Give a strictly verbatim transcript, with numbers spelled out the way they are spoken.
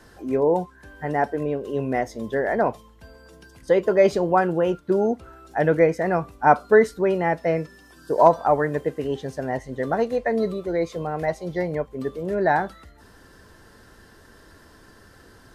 yung hanapin mo yung, yung messenger. Ano? So, ito guys, yung one way to, ano guys, ano, uh, first way natin to off our notifications sa messenger. Makikita nyo dito guys yung mga messenger nyo, pindutin nyo lang.